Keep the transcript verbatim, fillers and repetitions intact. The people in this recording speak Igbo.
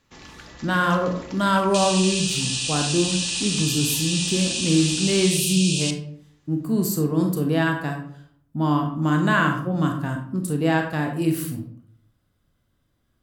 na-arụ ọrụ iji kwado iguzosi ike n'ezi ihe nke usoro ntụliaka ma na-ahụ maka ntụliaka efu.